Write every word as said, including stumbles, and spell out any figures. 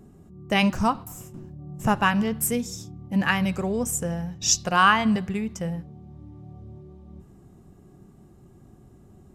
Dein Kopf verwandelt sich in eine große, strahlende Blüte.